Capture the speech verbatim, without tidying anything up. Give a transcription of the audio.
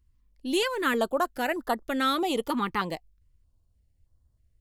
Leave நாள்ல கூட current cut பண்ணாம இருக்க மாட்டாங்க.